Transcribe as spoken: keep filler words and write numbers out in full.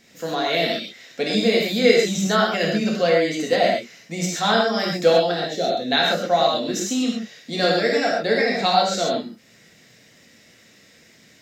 for Miami. But even if he is, he's not going to be the player he is today. These timelines don't match up, and that's a problem. This team, you know, they're gonna they're gonna cause some